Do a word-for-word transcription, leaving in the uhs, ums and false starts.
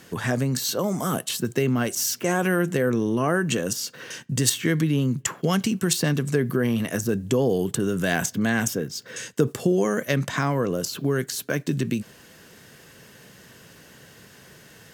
having so much that they might scatter their largesse, distributing twenty percent of their grain as a dole to the vast masses. The poor and powerless were expected to be